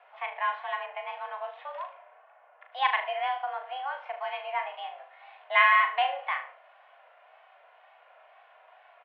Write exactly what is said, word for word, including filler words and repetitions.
centrados solamente en el monoconsumo, y a partir de hoy, como os digo, se pueden ir adhiriendo. La venta